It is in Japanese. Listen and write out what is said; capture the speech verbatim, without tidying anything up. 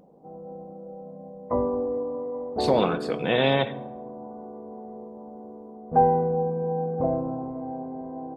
そうなんですよね。